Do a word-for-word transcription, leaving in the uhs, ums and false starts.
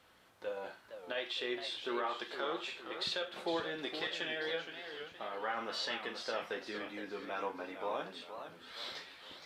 the nightshades throughout the coach, except for in the kitchen area. Uh, around the sink and stuff, they do do the metal mini blinds.